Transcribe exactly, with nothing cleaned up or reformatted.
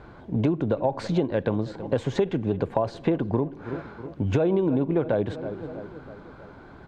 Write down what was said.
due to the oxygen atoms associated with the phosphate group joining nucleotides